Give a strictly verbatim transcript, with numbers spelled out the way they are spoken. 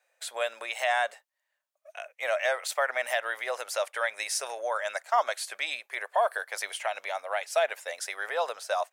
when we had, uh, you know, Spider-Man had revealed himself during the Civil War in the comics to be Peter Parker because he was trying to be on the right side of things. He revealed himself.